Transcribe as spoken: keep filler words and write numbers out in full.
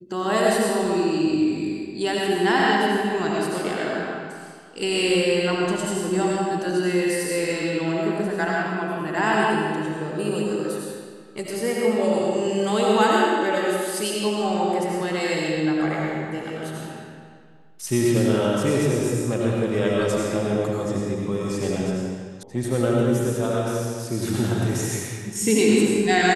todo eso y, y al final, es como la historia, ¿verdad? Eh, la muchacha se murió, entonces eh, lo único que sacaron fue como el funeral y que el muchacho quedó vivo y todo eso. Entonces, como no igual, pero sí como que se muere la pareja de la persona. Sí, suena, sí, es, es- me refería a algo así también como ese tipo de escenas. Sí, suena triste, ¿sabes? Sí, suena triste. Sí, sí, la